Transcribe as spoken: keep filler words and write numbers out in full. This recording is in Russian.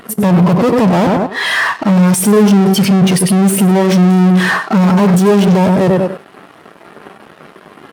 какой товар, сложный технически, несложный, одежда,